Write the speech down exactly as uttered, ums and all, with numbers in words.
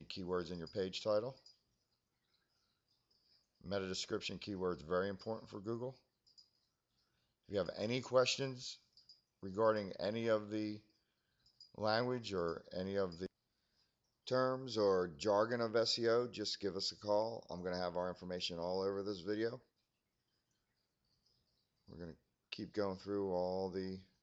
keywords in your page title. Meta description keywords, very important for Google. If you have any questions regarding any of the language or any of the terms or jargon of S E O, just give us a call. I'm going to have our information all over this video. We're going to keep going through all the